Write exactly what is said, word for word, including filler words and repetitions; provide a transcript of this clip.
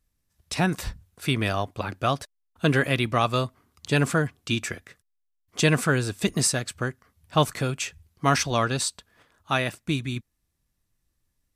tenth female black belt under Eddie Bravo, Jennifer Dietrich. Jennifer is a fitness expert, health coach, martial artist, I F B B